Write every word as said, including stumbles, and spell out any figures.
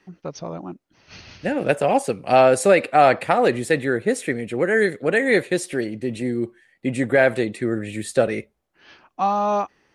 that's how that went. No, that's awesome. Uh, so like uh, college, you said you're a history major. What area, what area of history did you did you gravitate to, or did you study? Uh,